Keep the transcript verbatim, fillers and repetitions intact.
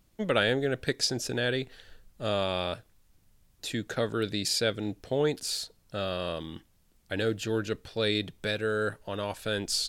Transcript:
but I am going to pick Cincinnati uh, to cover the seven points. Um, I know Georgia played better on offense